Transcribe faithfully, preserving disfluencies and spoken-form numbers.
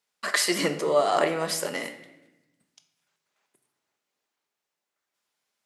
アクシデントはありましたね。